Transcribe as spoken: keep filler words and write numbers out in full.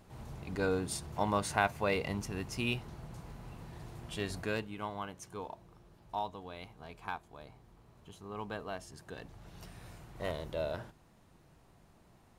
It goes almost halfway into the tee, which is good. You don't want it to go all the way, like halfway. Just a little bit less is good. And uh,